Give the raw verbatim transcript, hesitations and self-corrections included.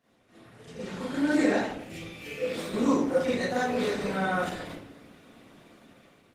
Eh, kau kenal dia lah? Dulu, tapi datang dia tengah